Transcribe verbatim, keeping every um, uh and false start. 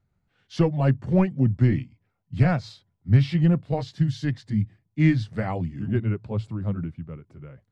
So my point would be, yes, Michigan at plus two sixty is value. You're getting it at plus three hundred if you bet it today.